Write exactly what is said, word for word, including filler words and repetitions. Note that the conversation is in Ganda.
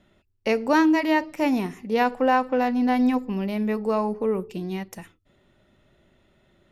Eggwanga lya Kenya lyakulaakulanira nnyo ku mulembe gwa Uhuru Kenyatta.